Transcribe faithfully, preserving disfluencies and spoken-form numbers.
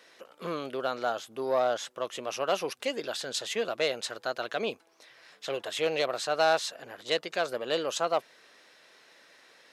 durant les dues pròximes hores us quedi la sensació d'haver encertat el camí. Salutacions i abraçades energètiques de Belén Losada.